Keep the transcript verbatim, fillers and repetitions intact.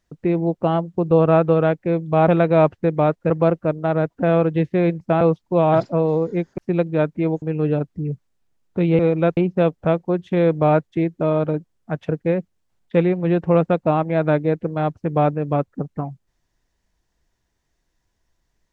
होती है वो काम को दोहरा दोहरा के बार लगा आपसे बात कर बार करना रहता है, और जैसे इंसान उसको आ, आ, एक सी लग जाती है, वो मिल हो जाती है। तो ये गलत ही सब था कुछ बातचीत और अच्छा के। चलिए मुझे थोड़ा सा काम याद आ गया, तो मैं आपसे बाद में बात करता हूँ।